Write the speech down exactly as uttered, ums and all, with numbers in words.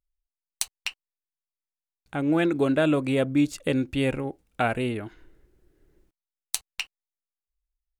Ang'wen go ndalo gi abich en piero ariyo.